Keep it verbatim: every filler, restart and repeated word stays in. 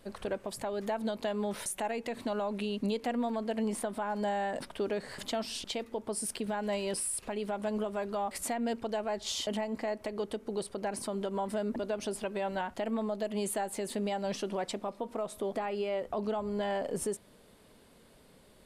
które powstały dawno temu w starej technologii, nietermomodernizowane, w których wciąż ciepło pozyskiwane jest z paliwa węglowego. Chcemy podawać rękę tego typu gospodarstwom domowym, bo dobrze zrobiona termomodernizacja z wymianą źródła ciepła po prostu daje ogromne zyski.